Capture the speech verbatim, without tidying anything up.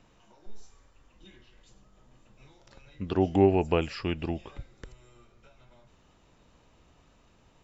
другого большой друг